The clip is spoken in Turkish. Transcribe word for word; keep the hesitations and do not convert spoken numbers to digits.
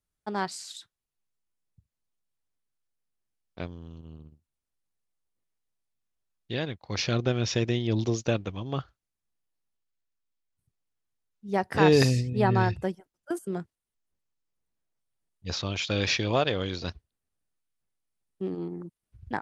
Anar. Hmm, yani koşar demeseydin yıldız derdim ama. Yakar. Ee, Yanar da yıldız mı? ya sonuçta ışığı var ya o yüzden. Hmm. Ne?